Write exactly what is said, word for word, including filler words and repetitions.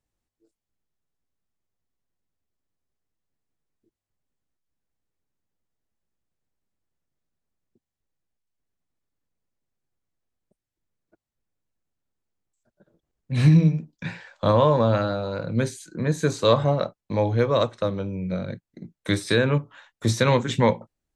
اه ما ميسي ميسي الصراحة موهبة أكتر من كريستيانو. كريستيانو مفيش مو...